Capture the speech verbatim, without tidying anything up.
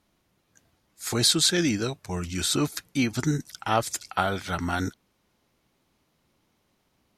Fue sucedido por Yusuf ibn Abd al-Rahman.